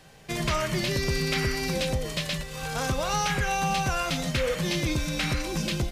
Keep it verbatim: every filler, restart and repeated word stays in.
Money.